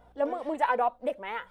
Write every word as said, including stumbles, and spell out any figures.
แล้วมึงมึงจะ adopt เด็กไหมอะ